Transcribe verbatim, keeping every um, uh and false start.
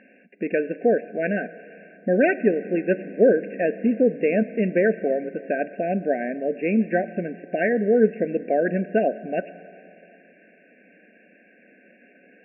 Because, of course, why not? Miraculously, this worked as Cecil danced in bear form with the sad clown Brian, while James dropped some inspired words from the bard himself, much